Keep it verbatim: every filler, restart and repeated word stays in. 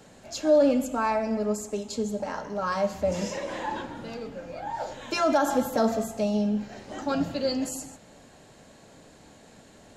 Truly inspiring little speeches about life and filled us with self-esteem, confidence,